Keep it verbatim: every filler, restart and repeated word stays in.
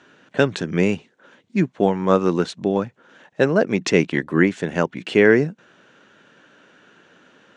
Come to me, you poor motherless boy, and let me take your grief and help you carry it.